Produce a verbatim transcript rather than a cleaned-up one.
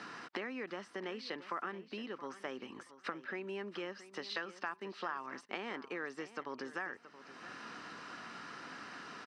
They're your destination for unbeatable savings, from premium gifts to show-stopping flowers and irresistible dessert.